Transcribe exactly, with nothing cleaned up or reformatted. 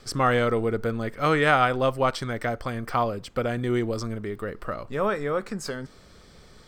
Because Mariota would have been like, oh, yeah, I love watching that guy play in college, but I knew he wasn't going to be a great pro. You know what, you know what concerns